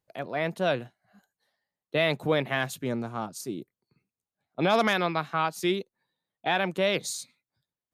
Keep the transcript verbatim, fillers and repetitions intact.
Atlanta, Dan Quinn has to be in the hot seat. Another man on the hot seat, Adam Gase.